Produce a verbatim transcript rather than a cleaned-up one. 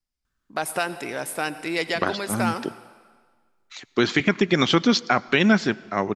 Bastante, bastante. ¿Y allá cómo está? Bastante. Pues fíjate que nosotros apenas eh,